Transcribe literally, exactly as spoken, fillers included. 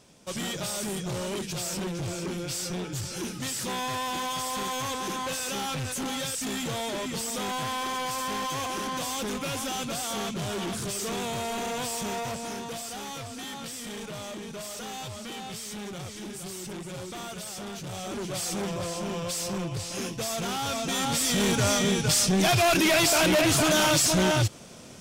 بیاری نوکر میخوام برم توی بیابونا داد بزنم ای خدا دارم میمیرم دارم میمیرم زود ببرم کربلا دارم میمیرم. یه بار دیگه این بنده میخونم